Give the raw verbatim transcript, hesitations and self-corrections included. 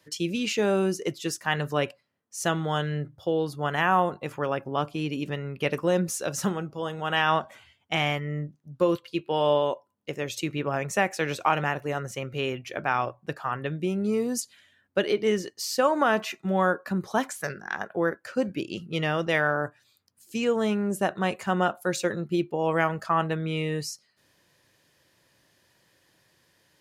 T V shows, it's just kind of like someone pulls one out, if we're like lucky to even get a glimpse of someone pulling one out, and both people, if there's two people having sex, are just automatically on the same page about the condom being used. But it is so much more complex than that, or it could be. You know, there are feelings that might come up for certain people around condom use.